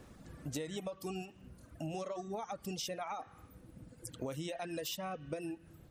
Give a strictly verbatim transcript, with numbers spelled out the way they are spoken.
جريمة مروعة شنعاء، وهي أن شابا